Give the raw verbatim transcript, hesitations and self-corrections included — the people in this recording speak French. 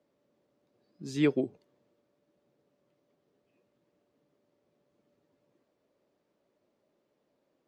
Zéro.